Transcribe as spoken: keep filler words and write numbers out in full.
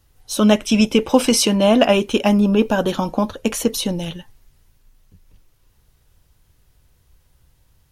Son activité professionnelle a été animée par des rencontres exceptionnelles.